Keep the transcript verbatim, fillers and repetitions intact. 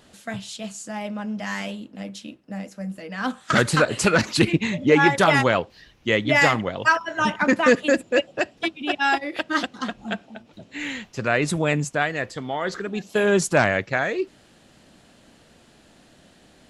fresh yesterday, Monday. No, tu- no, it's Wednesday now. No, today, today. Yeah, no, you've done yeah. well. Yeah, you've yeah, done well. I'm like, I'm back into the studio. Today's Wednesday. Now, tomorrow's going to be Thursday, okay?